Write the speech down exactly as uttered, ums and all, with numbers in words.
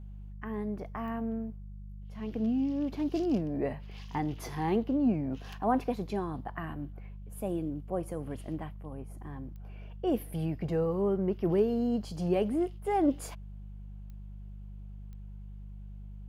and um, Tankanoo, Tankanoo, and Tankanoo. I want to get a job um, saying voiceovers in that voice. Um, if you could all make your way to the exit and